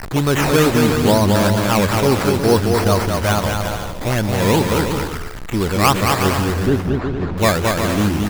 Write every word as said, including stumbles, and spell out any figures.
He must show these lawmen how a soldier bore himself in battle, and moreover, he was an officer whose business it was to lead.